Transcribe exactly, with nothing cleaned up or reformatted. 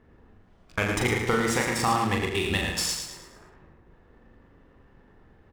I had to take a thirty second song and make it eight minutes.